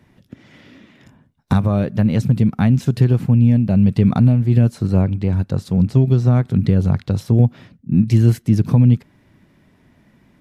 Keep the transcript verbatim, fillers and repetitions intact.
Aber dann erst mit dem einen zu telefonieren, dann mit dem anderen wieder zu sagen, der hat das so und so gesagt und der sagt das so. Dieses, diese Kommunikation